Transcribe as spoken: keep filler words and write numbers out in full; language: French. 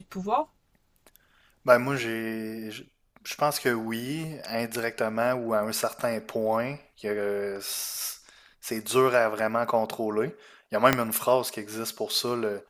de pouvoir? Ben moi j'ai je je pense que oui, indirectement ou à un certain point, que euh, c- c'est dur à vraiment contrôler. Il y a même une phrase qui existe pour ça, le,